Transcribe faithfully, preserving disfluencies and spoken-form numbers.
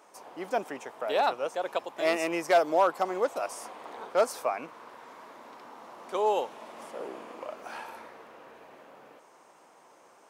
You've done free trick practice yeah, with us. Yeah, got a couple things. And, and he's got more coming with us. So that's fun. Cool. So, uh,